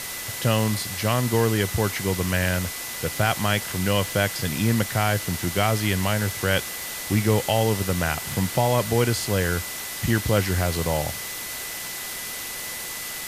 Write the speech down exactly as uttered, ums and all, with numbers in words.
Tones, John Gorley of Portugal the Man, the Fat Mike from NoFX, and Ian Mackay from Fugazi and Minor Threat. We go all over the map. From Fall Out Boy to Slayer, Peer Pleasure has it all.